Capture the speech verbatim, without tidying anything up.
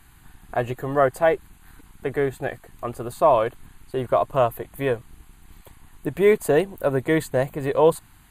as you can rotate the gooseneck onto the side, so you've got a perfect view. The beauty of the gooseneck is it also